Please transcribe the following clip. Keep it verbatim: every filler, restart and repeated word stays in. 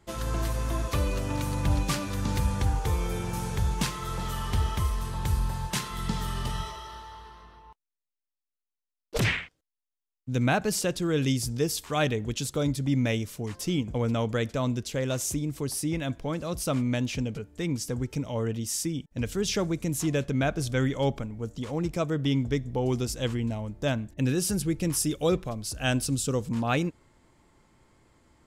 The map is set to release this Friday, which is going to be May fourteenth. I will now break down the trailer scene for scene and point out some mentionable things that we can already see. In the first shot we can see that the map is very open, with the only cover being big boulders every now and then. In the distance we can see oil pumps and some sort of mine.